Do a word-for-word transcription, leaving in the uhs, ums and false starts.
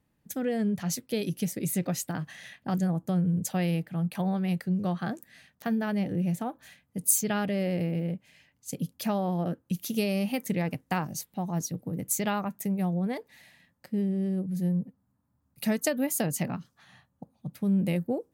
툴은 다 쉽게 익힐 수 있을 것이다 라는 어떤 저의 그런 경험에 근거한 판단에 의해서 지라를 이제 익혀, 익히게 해드려야겠다 싶어가지고 이제 지라 같은 경우는 그 무슨 결제도 했어요. 제가 돈 내고